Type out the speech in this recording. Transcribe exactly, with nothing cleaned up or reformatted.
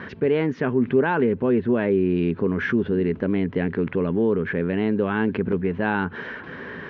esperienza culturale, poi tu hai conosciuto direttamente anche il tuo lavoro, cioè venendo anche proprietà